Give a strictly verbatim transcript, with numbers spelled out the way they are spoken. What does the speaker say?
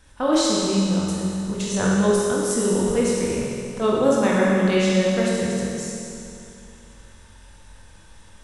I wish to leave Milton, which is a most unsuitable place for you, though it was my recommendation in the first instance.